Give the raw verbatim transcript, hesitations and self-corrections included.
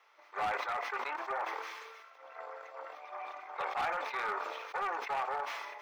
Dries out to deep water. The pilot gives full throttle